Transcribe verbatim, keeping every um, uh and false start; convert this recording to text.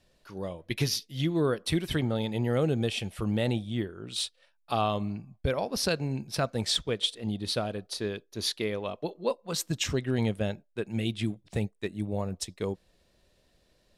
grow? Because you were at two to three million in your own admission for many years, um, but all of a sudden something switched and you decided to to scale up. What what was the triggering event that made you think that you wanted to go?